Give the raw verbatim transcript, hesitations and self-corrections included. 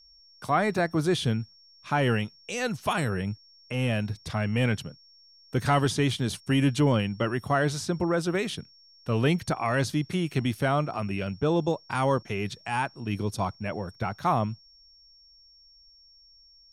client acquisition, hiring and firing, and time management. The conversation is free to join, but requires a simple reservation. The link to R S V P can be found on the Unbillable Hour page at legal talk network dot com.